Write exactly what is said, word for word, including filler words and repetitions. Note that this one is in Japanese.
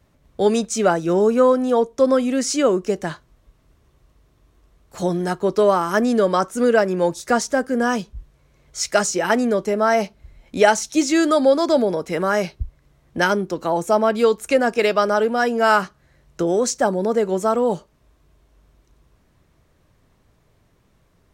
おみちはようように夫の許しを受けた。こんなことは兄の松村にも聞かしたくない。しかし兄の手前、屋敷中の者どもの手前、なんとか収まりをつけなければなるまいが、どうしたものでござろう。